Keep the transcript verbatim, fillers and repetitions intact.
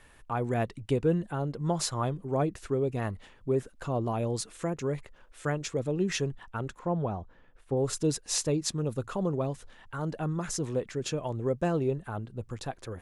I read Gibbon and Mosheim right through again, with Carlyle's Frederick, French Revolution and Cromwell, Forster's Statesmen of the Commonwealth, and a massive literature on the rebellion and the Protectorate.